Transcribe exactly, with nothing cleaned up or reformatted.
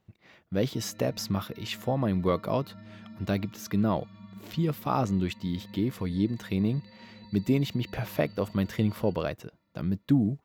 Welche Steps mache ich vor meinem Workout? Und da gibt es genau vier Phasen, durch die ich gehe vor jedem Training, mit denen ich mich perfekt auf mein Training vorbereite, damit du